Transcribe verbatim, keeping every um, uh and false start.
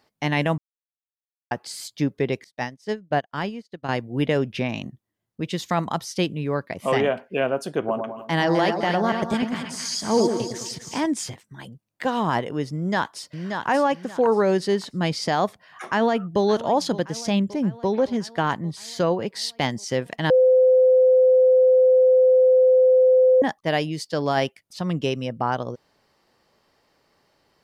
and I don't buy stupid expensive, but I used to buy Widow Jane, which is from upstate New York, I think. Oh, yeah. Yeah, that's a good one. And I like that a lot, but then it got so expensive. My God, it was nuts. Nuts. I like the Four Roses myself. I like Bullet also, but the same thing. Bullet has gotten so expensive, and I'm that I used to like. Someone gave me a bottle.